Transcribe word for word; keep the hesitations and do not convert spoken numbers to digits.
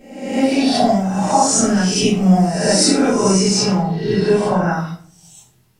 Télévision, France Nativement, assure la position de deux formats.